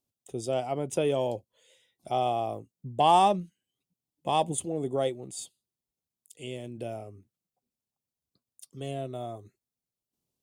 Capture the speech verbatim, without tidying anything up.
Because I'm going to tell y'all, uh, Bob, Bob was one of the great ones. And, um, man, um,